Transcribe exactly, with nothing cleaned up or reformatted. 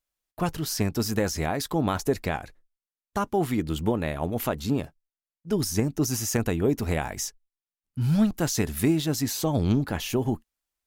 quatrocentos e dez reais com Mastercard. Tapa-ouvidos, boné, almofadinha, duzentos e sessenta e oito reais. Muitas cervejas e só um cachorro